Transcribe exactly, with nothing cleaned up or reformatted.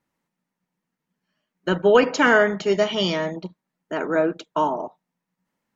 The boy turned to the hand that wrote all.